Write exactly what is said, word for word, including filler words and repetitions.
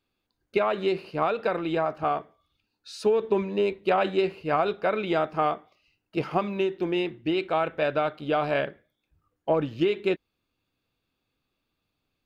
क्या ये ख्याल कर लिया था सो तुमने क्या ये ख्याल कर लिया था कि हमने तुम्हें बेकार पैदा किया है और ये कि